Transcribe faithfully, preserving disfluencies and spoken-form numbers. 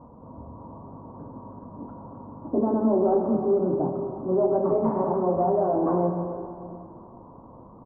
Ina nang ugali sila. Mulong ganda na ang ugali.